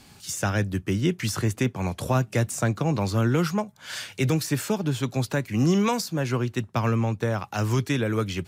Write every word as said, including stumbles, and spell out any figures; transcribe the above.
qui s'arrêtent de payer puissent rester pendant trois, quatre, cinq ans dans un logement. Et donc c'est fort de ce constat qu'une immense majorité de parlementaires a voté la loi que j'ai